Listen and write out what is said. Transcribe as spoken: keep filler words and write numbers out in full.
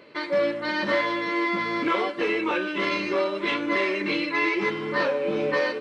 No te maldigo, bienvenido.